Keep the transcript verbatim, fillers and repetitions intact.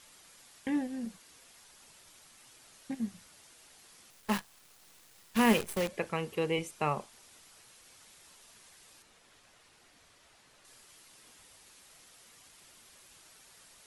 うんうん。うん。あ、はい、そういった環境でした。